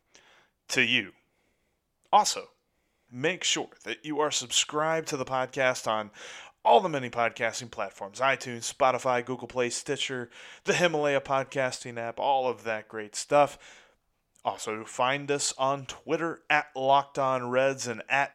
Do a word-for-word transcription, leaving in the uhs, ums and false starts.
to you. Also, make sure that you are subscribed to the podcast on all the many podcasting platforms, iTunes, Spotify, Google Play, Stitcher, the Himalaya podcasting app, all of that great stuff. Also, find us on Twitter at Locked On Reds and at